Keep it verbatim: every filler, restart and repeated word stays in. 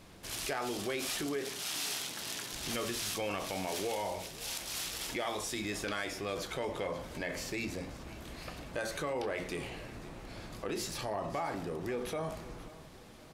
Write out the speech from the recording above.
Got a little weight to it. You know, this is going up on my wall. Y'all will see this in Ice Loves Coco next season. That's cold right there. Oh, this is hard body though, real talk.